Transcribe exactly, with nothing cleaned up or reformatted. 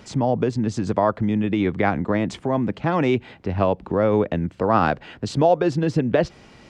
Small businesses of our community have gotten grants from the county to help grow and thrive. The Small Business Invest